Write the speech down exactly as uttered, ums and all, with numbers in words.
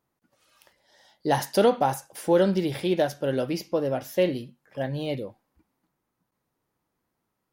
Las tropas fueron dirigidas por el obispo de Vercelli, Raniero.